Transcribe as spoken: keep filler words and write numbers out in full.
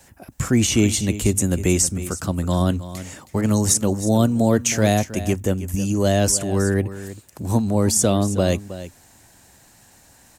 Appreciation to Kids in the Basement for coming on. We're going to listen to one more track to give them the last word. One more song by